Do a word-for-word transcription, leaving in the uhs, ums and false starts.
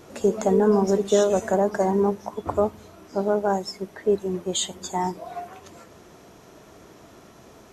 bakita no mu buryo bagaragaramo kuko baba bazi kwirimbisha cyane